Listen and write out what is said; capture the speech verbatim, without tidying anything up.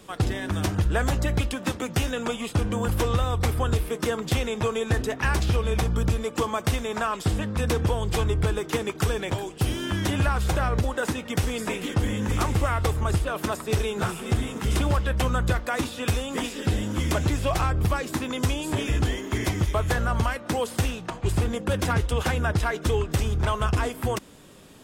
Let me take you to the beginning. We used to do it for love before nifike mjini. Ndo nilete action ilibidi nikwe makini. Now I'm sick to the bone, Johnny Pelekeni clinic. The lifestyle buda si kipindi. I'm proud of myself na siringi. Si wote tunataka ishi lingi, but hizo advice ni mingi. But then I might proceed. Usinipe title, haina title deed. Now na iPhone